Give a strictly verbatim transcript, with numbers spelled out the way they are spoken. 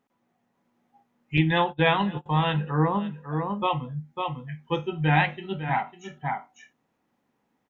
He knelt down to find Urim and Thummim and put them back in the pouch.